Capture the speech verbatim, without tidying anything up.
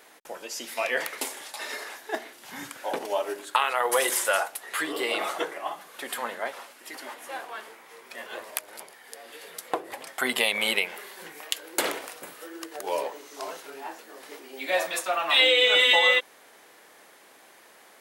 for the Sea Fighter. All the water just on our way to the pre-game. two twenty, right? two twenty. Pre-game meeting. Whoa. You guys missed out on a hey.